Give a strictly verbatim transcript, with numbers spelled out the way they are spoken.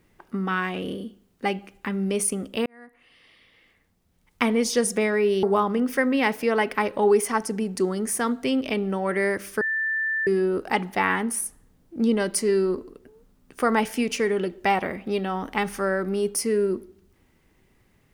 my, like I'm missing air. And it's just very overwhelming for me. I feel like I always have to be doing something in order for to advance, you know, to for my future to look better, you know, and for me to